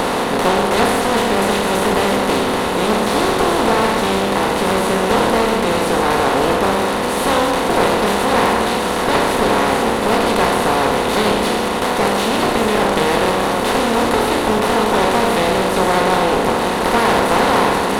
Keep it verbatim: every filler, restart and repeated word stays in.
Então, essas são as crenças que você deve ter. E em quinto lugar aqui, a que você não deve ter no seu guarda-roupa são cuecas furadas. Cueca furada, cueca esgarçada, gente, que atira a primeira pedra e nunca se compra uma cueca velha no seu guarda-roupa. Cara, vai lá,